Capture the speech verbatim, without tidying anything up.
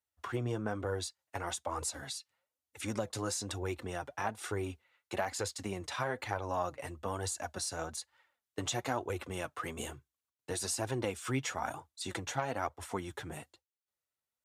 premium members, and our sponsors. If you'd like to listen to Wake Me Up ad-free, get access to the entire catalog and bonus episodes, then check out Wake Me Up Premium. There's a seven-day free trial, so you can try it out before you commit.